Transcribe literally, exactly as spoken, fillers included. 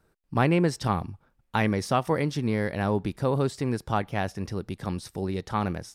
My name is Tom. I am a software engineer, and I will be co-hosting this podcast until it becomes fully autonomous.